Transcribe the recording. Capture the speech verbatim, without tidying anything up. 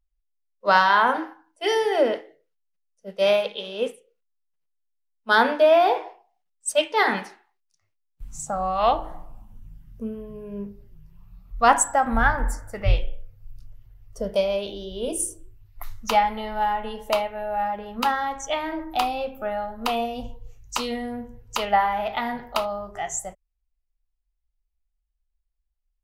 One, two. Today is Monday, second. So, um, what's the month today? Today is January, February, March, and April, May, June, July, and August.